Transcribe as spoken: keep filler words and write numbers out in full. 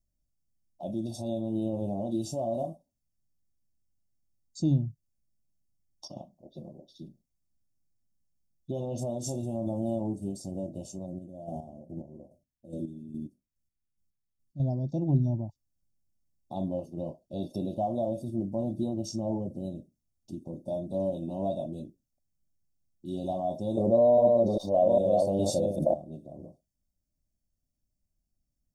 ¿A ti te sale en el ordenador y eso ahora? Sí. Ah, pues no, pues sí. Yo no eso, eso diciendo también el wifi este, creo que es una mierda como bro. El, El avatar o el Nova. ambos, bro. El telecable a veces me pone, tío, que es una V P N. Y por tanto el Nova también. Y el avatar, bro, no, a ver, eso ya se le bro.